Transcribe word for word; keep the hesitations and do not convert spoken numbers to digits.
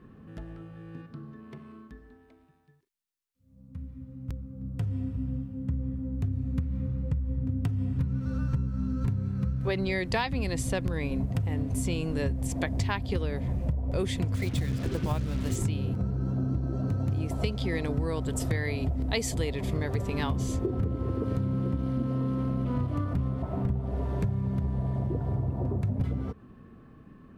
When you're diving in a submarine and seeing the spectacular ocean creatures at the bottom of the sea, you think you're in a world that's very isolated from everything else.